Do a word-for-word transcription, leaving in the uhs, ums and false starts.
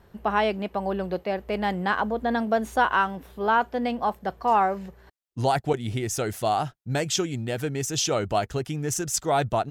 Pahayag ni Pangulong Duterte na naabot na ng bansa ang flattening of the curve. Like what you hear so far? Make sure you never miss a show by clicking the subscribe button.